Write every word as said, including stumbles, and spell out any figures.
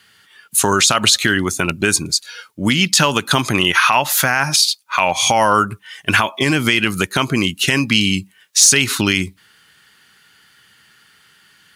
for cybersecurity within a business. We tell the company how fast, how hard, and how innovative the company can be safely